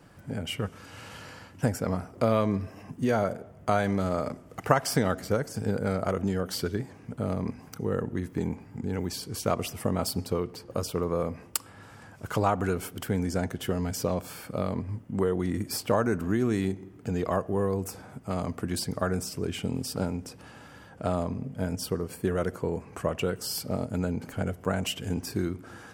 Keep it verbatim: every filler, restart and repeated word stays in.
Yeah, sure. Thanks, Emma. Um, yeah, I'm uh, a practicing architect uh, out of New York City, um, where we've been, you know, we established the firm Asymptote, a sort of a, a collaborative between Lise Couture and myself, um, where we started really in the art world, um, producing art installations and um, and sort of theoretical projects, uh, and then kind of branched into